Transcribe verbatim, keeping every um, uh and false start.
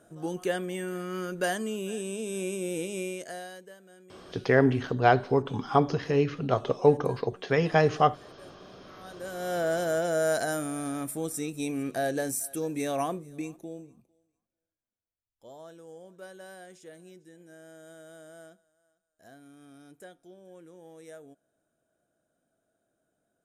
De term die gebruikt wordt om aan te geven dat de auto's op twee rijvakken